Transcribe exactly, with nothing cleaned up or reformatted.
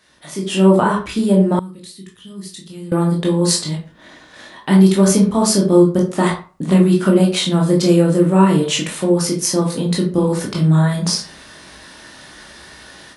As he drove up, he and Margaret stood close together on the doorstep, and it was impossible but that the recollection of the day of the riot should force itself into both their minds.